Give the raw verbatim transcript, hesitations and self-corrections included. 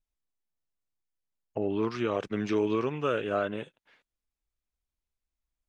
Olur, yardımcı olurum da yani